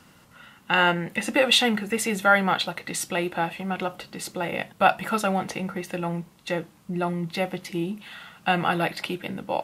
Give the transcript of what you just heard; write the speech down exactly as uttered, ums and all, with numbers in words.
Um, it's a bit of a shame because this is very much like a display perfume. I'd love to display it, but because I want to increase the longe longevity, um, I like to keep it in the box.